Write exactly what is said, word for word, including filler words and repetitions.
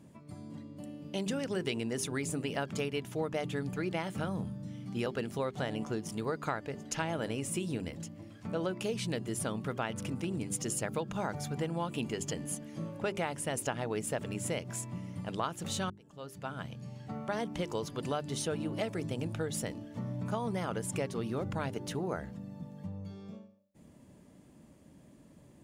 Enjoy living in this recently updated four-bedroom, three-bath home. The open floor plan includes newer carpet, tile, and A C unit. The location of this home provides convenience to several parks within walking distance, quick access to Highway seventy-six, and lots of shopping close by. Brad Pickles would love to show you everything in person. Call now to schedule your private tour.